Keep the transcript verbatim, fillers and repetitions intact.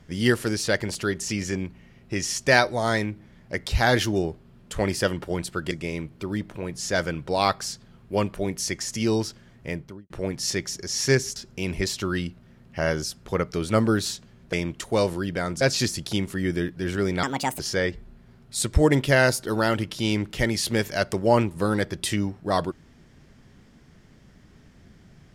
the year for the second straight season. His stat line, a casual twenty-seven points per game, three point seven blocks, one point six steals, and three point six assists in history has put up those numbers. Game twelve rebounds. That's just Hakeem for you. There, there's really not, not much else to say. Supporting cast around Hakeem, Kenny Smith at the one, Vern at the two, Robert